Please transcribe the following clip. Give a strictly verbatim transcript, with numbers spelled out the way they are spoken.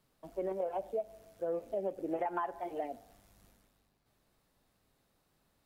almacenes de Valle, productos de primera marca en la